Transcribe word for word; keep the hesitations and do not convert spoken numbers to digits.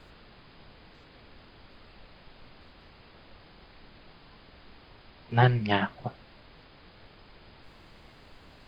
นั่นไง